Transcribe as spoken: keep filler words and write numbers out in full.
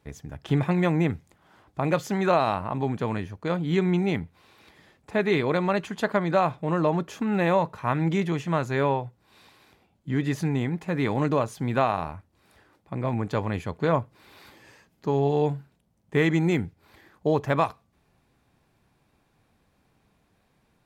있습니다. 김학명님 반갑습니다. 안부 문자 보내주셨고요. 이은미님 테디 오랜만에 출첵합니다. 오늘 너무 춥네요. 감기 조심하세요. 유지수님 테디 오늘도 왔습니다. 반가운 문자 보내주셨고요. 또 데이비님 오 대박